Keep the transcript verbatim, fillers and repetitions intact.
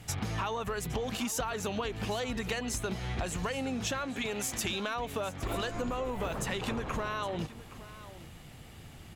However, its bulky size and weight played against them as reigning champions Team Alpha flipped them over, taking the crown.